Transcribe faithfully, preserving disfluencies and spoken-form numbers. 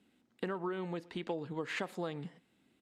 in a room with people who are shuffling